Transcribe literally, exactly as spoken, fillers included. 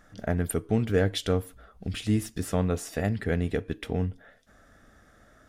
einem Verbundwerkstoff, umschließt besonders feinkörniger Beton.